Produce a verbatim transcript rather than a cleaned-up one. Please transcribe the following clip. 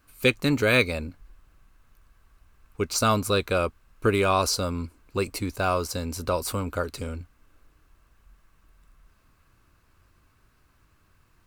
Fichten Dragon, which sounds like a pretty awesome late two thousands Adult Swim cartoon.